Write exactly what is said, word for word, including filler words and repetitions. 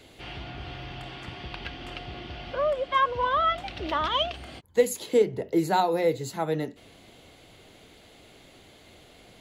Oh, you found one? Nice. This kid is out here just having an